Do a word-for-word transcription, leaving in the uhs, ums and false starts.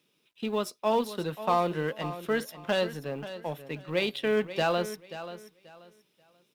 He was also the founder and first president of the Greater Dallas